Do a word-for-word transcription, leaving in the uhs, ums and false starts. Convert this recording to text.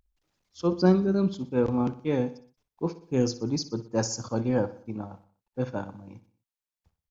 صبح زنگ زدم سوپرمارکت، گفت پرسپولیس با دست خالی رفت فینال. بفرمایین.